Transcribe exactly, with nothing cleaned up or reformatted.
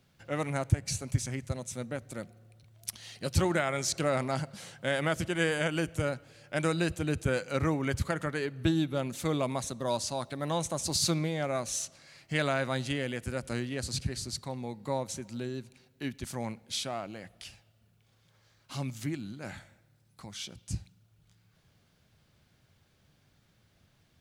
över den här texten tills jag hittar något som är bättre. Jag tror det är en skröna, men jag tycker det är lite, ändå lite, lite roligt. Självklart är Bibeln full av massa bra saker, men någonstans så summeras hela evangeliet i detta, hur Jesus Kristus kom och gav sitt liv utifrån kärlek. Han ville korset.